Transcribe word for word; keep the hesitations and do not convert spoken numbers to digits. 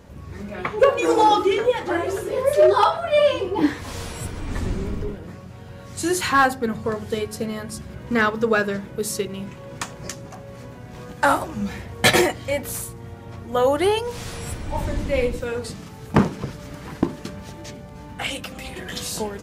You haven't even logged in yet, Jace. It's loading. So this has been a horrible day at Saint Anne's. Now with the weather with Sydney. Um, it's loading. All for today, folks. I hate computers.